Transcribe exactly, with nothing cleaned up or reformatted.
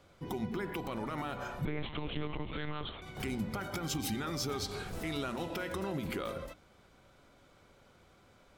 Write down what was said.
Completo panorama de estos y otros temas que impactan sus finanzas en La Nota Económica.